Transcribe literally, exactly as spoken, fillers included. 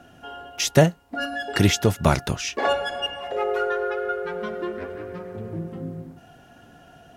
Čte Kryštof Bartoš.